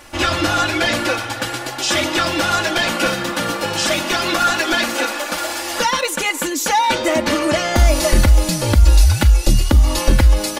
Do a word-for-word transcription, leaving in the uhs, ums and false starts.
Baby's kissing, shake that booty.